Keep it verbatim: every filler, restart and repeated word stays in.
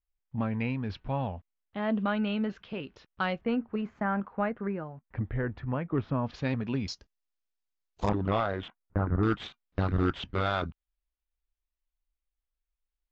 My name is Paul. And my name is Kate. I think we sound quite real. Compared to Microsoft Sam at least. Oh guys, that hurts. That hurts bad.